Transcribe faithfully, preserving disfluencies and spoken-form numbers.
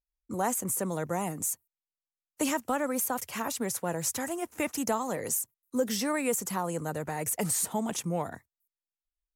less than similar brands. They have buttery soft cashmere sweaters starting at fifty dollars, luxurious Italian leather bags, and so much more.